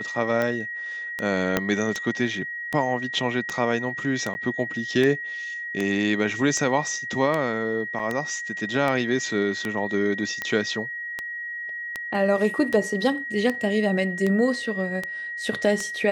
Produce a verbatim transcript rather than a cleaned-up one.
travail, euh, mais d'un autre côté, j'ai pas envie de changer de travail non plus, c'est un peu compliqué. Et bah, je voulais savoir si toi, euh, par hasard, si t'étais déjà arrivé ce, ce genre de, de situation. Alors écoute, bah, c'est bien déjà que tu arrives à mettre des mots sur, euh, sur ta situation.